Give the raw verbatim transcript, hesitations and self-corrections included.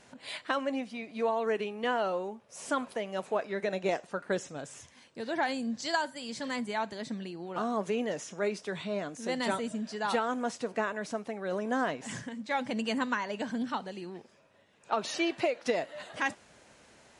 How many of you, you already know something of what you're going to get for Christmas? 有多少人你知道自己圣诞节要得什么礼物了？ Oh, Venus raised her hand. So Venus John, 已经知道。John must have gotten her something really nice. John 肯定给她买了一个很好的礼物。Oh, she picked it. 她